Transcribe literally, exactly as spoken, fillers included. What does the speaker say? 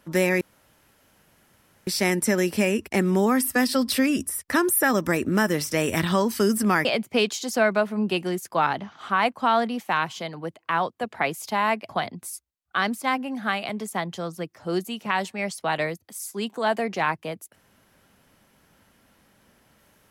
berry chantilly cake, and more special treats. Come celebrate Mother's Day at Whole Foods Market. It's Paige DeSorbo from Giggly Squad. High quality fashion without the price tag. Quince. I'm snagging high-end essentials like cozy cashmere sweaters, sleek leather jackets,